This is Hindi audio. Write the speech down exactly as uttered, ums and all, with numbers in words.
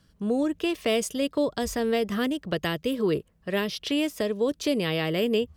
मूर के फैसले को असंवैधानिक बताते हुए राष्ट्रीय सर्वोच्च न्यायालय ने